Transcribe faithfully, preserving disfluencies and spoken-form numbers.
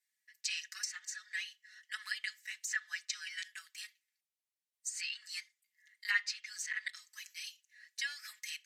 Chỉ có sáng sớm nay nó mới được phép ra ngoài trời lần đầu tiên. Dĩ nhiên là chỉ thư giãn ở quanh đây, chứ không thể